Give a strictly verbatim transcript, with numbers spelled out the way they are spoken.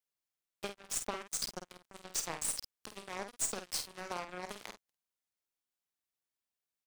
In response to the legal request, the United States unilaterally